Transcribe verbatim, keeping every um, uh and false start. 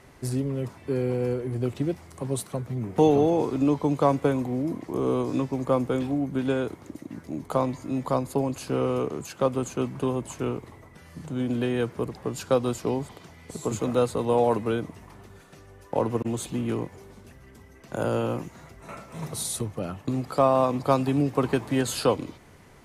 Zim në këtë klipet apo s'të kam pengu? Po, nuk më kam pengu, nuk më kam pengu, bile më kanë thonë që çka do që duhet që të vinë leje për çka do qoftë, për shëndes edhe Arbërin, Arbër Musliu. Super. Më ka ndihmu për këtë pjesë shumë.